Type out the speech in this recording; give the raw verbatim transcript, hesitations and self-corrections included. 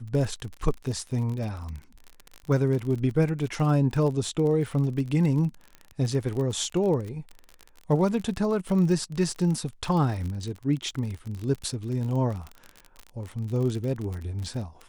best to put this thing down, whether it would be better to try and tell the story from the beginning as if it were a story, or whether to tell it from this distance of time as it reached me from the lips of Leonora, or from those of Edward himself.